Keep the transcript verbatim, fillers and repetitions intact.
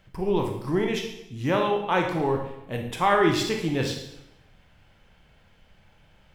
pool of greenish yellow ichor and tarry stickiness